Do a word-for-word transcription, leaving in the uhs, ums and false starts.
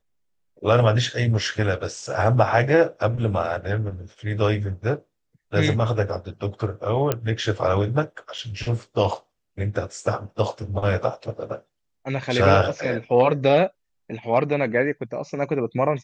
والله انا ما عنديش اي مشكله، بس اهم حاجه قبل ما نعمل الفري دايفنج ده مم. لازم اخدك عند الدكتور الاول نكشف على ودنك عشان نشوف الضغط، ان انت هتستحمل ضغط الميه تحت ولا لا. انا خلي عشان بالك اصلا يعني. الحوار ده الحوار ده انا جالي، كنت اصلا انا كنت بتمرن